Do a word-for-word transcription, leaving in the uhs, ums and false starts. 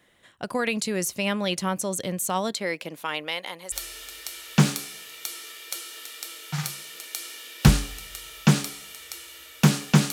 According to his family, Tonsil's in solitary confinement and his...